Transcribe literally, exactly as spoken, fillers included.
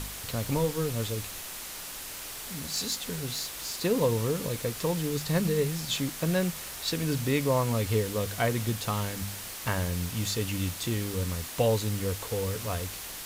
can I come over? And I was like, my sister is still over. Like, I told you it was ten days. She, and then she sent me this big, long, like, here, look, I had a good time, and you said you did too, and, like, balls in your court, like,